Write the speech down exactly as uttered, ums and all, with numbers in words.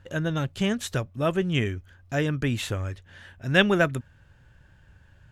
and then I Can't Stop Loving You, A and B side. And then we'll have the